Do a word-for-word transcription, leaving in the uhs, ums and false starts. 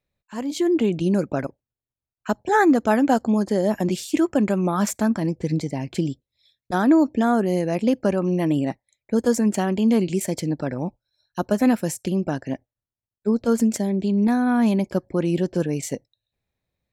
அர்ஜுன் ரெட்டின்னு ஒரு படம். அப்போலாம் அந்த படம் பார்க்கும்போது அந்த ஹீரோ பண்ணுற மாஸ் தான் கணக்கு தெரிஞ்சது. ஆக்சுவலி நானும் அப்போலாம் ஒரு வெள்ளை பருவம்னு நினைக்கிறேன். டூ தௌசண்ட் செவன்டீனில் ரிலீஸ் ஆச்சு அந்த படம். அப்போ தான் நான் ஃபஸ்ட் டைம் பார்க்குறேன். டூ தௌசண்ட் செவன்டீன்னா எனக்கு அப்போ ஒரு இருபத்தொரு வயசு.